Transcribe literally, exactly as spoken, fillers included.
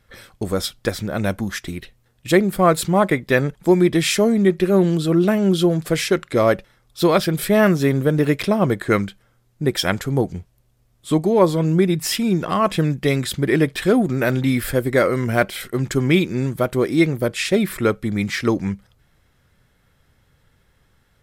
of was dessen an der Buch steht. Jedenfalls mag ich denn, wo mir de schöne Traum so langsam verschütt geht, so als im Fernsehen, wenn die Reklame kommt. Nix an zu mucken. Sogar so'n Medizin-Atemdings mit Elektroden anlief, heviger um hat, um zu mieten, wat do irgendwas schäf löppt bei min Schluppen.